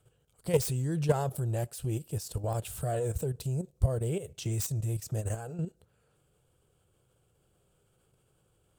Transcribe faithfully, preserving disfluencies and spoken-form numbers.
Okay, so your job for next week is to watch Friday the thirteenth, Part eight, Jason Takes Manhattan.